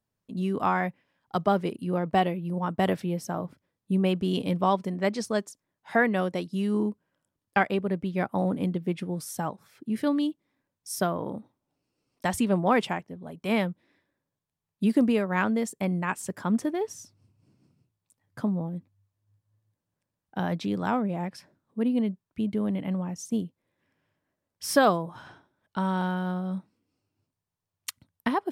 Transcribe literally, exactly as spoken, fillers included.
You are above it. You are better. You want better for yourself. You may be involved in it. That just lets her know that you are able to be your own individual self. You feel me? So that's even more attractive. Like, damn, you can be around this and not succumb to this? Come on. Uh, G. Lowry asks, what are you going to be doing in N Y C? So, uh, I have a